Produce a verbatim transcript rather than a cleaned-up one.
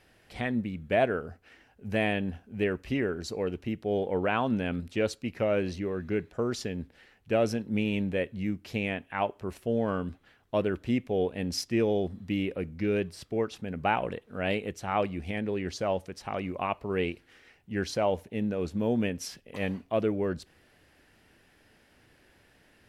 can be better than their peers or the people around them. Just because you're a good person doesn't mean that you can't outperform other people and still be a good sportsman about it, right? It's how you handle yourself. It's how you operate yourself in those moments. In other words,